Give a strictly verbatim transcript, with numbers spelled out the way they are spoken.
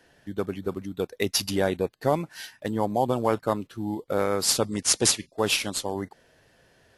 w w w dot a t d i dot com, and you're more than welcome to uh, submit specific questions or requests